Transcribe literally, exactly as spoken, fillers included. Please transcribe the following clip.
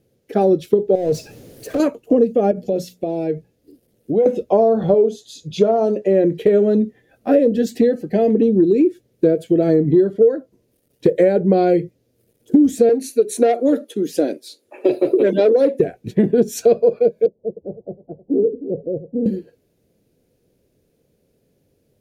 college football's top twenty-five plus five with our hosts, John and Kalen. I am just here for comedy relief. That's what I am here for, to add my two cents that's not worth two cents. And I like that. So,